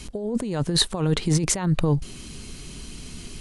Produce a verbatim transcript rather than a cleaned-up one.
All the others followed his example.